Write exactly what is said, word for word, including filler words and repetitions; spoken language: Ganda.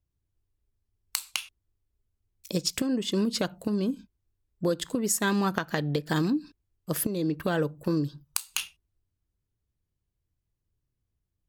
ekitundu kimu kya kkumi bw'okikubisaamu akakadde kamu ofuna emitwalo kkumi.